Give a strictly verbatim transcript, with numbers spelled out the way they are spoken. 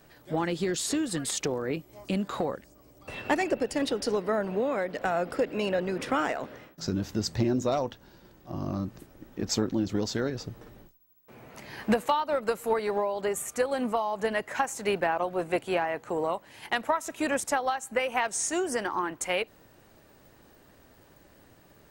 want to hear Susan's story in court. I think the potential to Laverne Ward uh, could mean a new trial. And if this pans out, uh, it certainly is real serious. The father of the four-year-old is still involved in a custody battle with Vicky Iaculo, and prosecutors tell us they have Susan on tape.